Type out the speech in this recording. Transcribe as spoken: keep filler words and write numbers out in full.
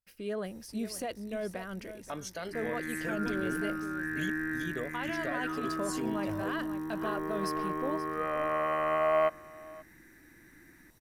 feelings. You've set no boundaries. Am Standort so what you can do is this. I don't like you talking like that about those people.